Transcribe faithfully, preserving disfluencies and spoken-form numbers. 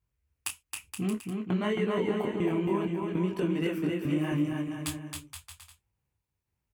Nairo uko miongoni mwa mito mirefu duniani.